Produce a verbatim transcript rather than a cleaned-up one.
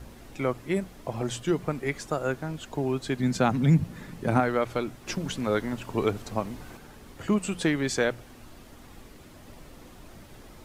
Log ind og hold styr på en ekstra adgangskode til din samling. Jeg har i hvert fald tusind adgangskoder efterhånden. Pluto T V's app.